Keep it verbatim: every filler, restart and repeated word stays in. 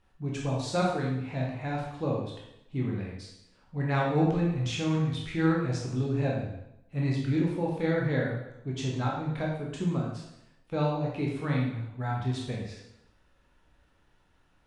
which while suffering had half closed, he relates, were now open and shone as pure as the blue heaven, and his beautiful fair hair, which had not been cut for two months, fell like a frame round his face.